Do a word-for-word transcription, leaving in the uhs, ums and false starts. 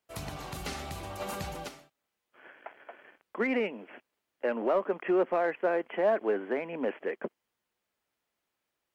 Greetings, and welcome to a Fireside Chat with Zany Mystic.